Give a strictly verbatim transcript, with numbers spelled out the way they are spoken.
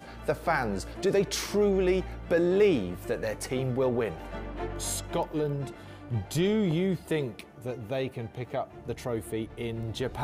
The fans, do they truly believe that their team will win? Scotland, do you think that they can pick up the trophy in Japan?